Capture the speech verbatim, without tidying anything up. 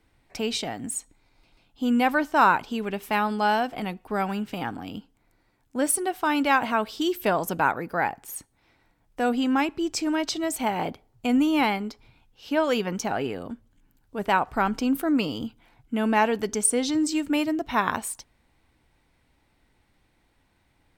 expectations. He never thought he would have found love and a growing family. Listen to find out how he feels about regrets. Though he might be too much in his head, in the end, he'll even tell you, without prompting from me, no matter the decisions you've made in the past,